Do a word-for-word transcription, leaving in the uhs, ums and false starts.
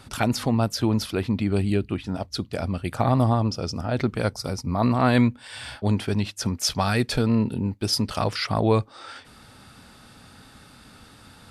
Transformationsflächen, die wir hier durch den Abzug der Amerikaner haben, sei es in Heidelberg, sei es in Mannheim. Und wenn ich zum Zweiten ein bisschen drauf schaue,